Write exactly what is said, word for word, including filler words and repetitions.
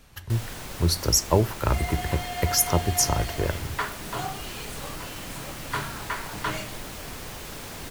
Muss das Aufgabegepäck extra bezahlt werden?